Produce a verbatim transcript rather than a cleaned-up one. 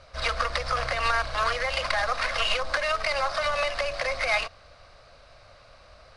Yo creo que es un tema muy delicado y yo creo que no solamente hay trece, hay